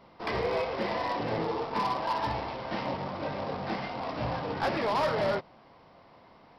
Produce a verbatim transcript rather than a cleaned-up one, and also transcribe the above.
I think harder.